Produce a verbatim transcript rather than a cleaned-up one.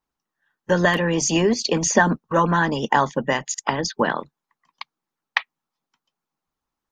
The letter is used in some Romani alphabets as well.